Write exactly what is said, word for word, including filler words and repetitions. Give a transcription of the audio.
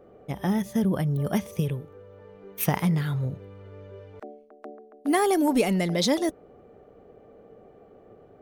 آثروا أن يؤثروا فأنعموا. نعلم بأن المجال